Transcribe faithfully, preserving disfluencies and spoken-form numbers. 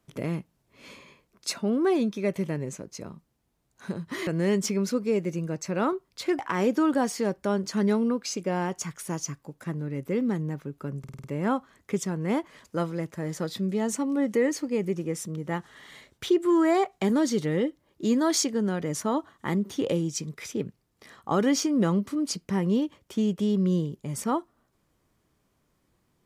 때 정말 인기가 대단해서죠. 저는 지금 소개해드린 것처럼 최고 아이돌 가수였던 전영록 씨가 작사 작곡한 노래들 만나볼 건데요. 그 전에 러브레터에서 준비한 선물들 소개해드리겠습니다. 피부의 에너지를 이너 시그널에서 안티에이징 크림, 어르신 명품 지팡이 디디미에서